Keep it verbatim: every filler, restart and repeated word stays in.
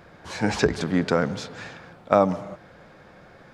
It takes a few times. Um,